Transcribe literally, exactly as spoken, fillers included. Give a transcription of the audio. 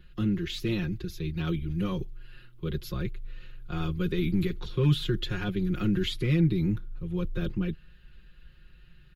understand, to say now you know what it's like, uh, but that you can get closer to having an understanding of what that might